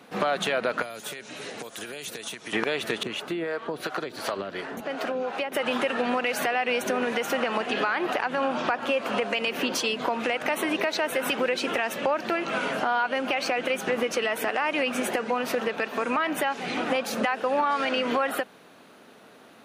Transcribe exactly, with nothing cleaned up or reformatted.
După aceea, dacă ce potrivește, ce privește, ce știe, poți să crești salariul. Pentru piața din Târgu Mureș, salariul este unul destul de motivant. Avem un pachet de beneficii complet, ca să zic așa, se asigură și transportul. Avem chiar și al treisprezecelea salariu, există bonusuri de performanță. Deci, dacă oamenii vor să